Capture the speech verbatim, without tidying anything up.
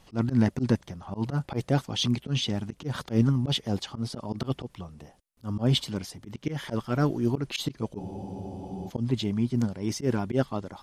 xatlarni lapildatgan holda poytaxt Washington shahridagi Xitoyning bosh elchixonasi oldiga to'plandi. Namoyishchilar sepidagi Xalqaro Uyg'ur kishilik huquq fondi jamiyatining raisi Rabiya Qodir